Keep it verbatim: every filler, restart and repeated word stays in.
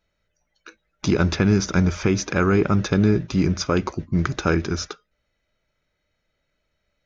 Die Antenne ist eine Phased-Array-Antenne, die in zwei Gruppen geteilt ist.